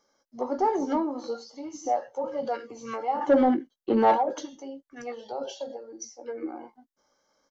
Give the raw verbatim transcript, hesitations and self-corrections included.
Богдан знову зустрівся поглядом із Мар'ятином і нарочитий, ніж довше дивився на нього.